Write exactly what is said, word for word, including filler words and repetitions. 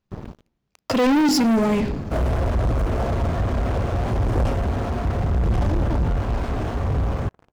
Крым зимой.